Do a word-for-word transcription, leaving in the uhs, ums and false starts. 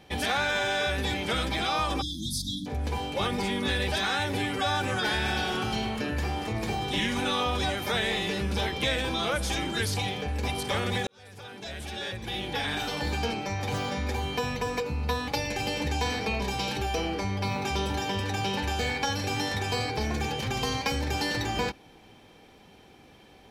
Tired and drunk and all my whiskey. One too many times you run around. You and all your friends are getting much too risky. It's gonna be the last time that you let me down.